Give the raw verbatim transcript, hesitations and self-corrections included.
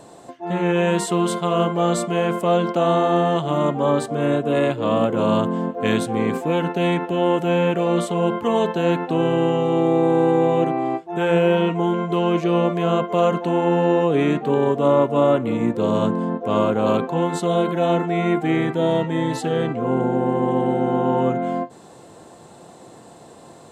Jesús jamás me falta, jamás me dejará, es mi fuerte y poderoso protector. Del mundo yo me aparto y toda vanidad, para consagrar mi vida a mi Señor.